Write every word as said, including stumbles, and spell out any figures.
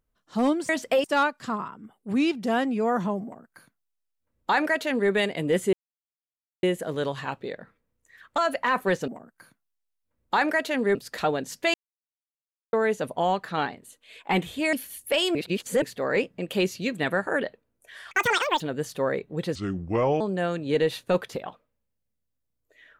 Homesayers Ace dot com. We've done your homework. I'm Gretchen Rubin, and this is A Little Happier. Of aphorism work. I'm Gretchen Rubin's Cohen's favorite stories of all kinds. And here's a famous story in case you've never heard it. I'll tell my own version of this story, which is a well-known Yiddish folktale.